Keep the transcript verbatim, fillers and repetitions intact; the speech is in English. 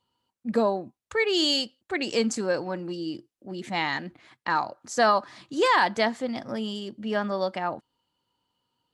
go pretty pretty into it when we we fan out. So yeah, definitely be on the lookout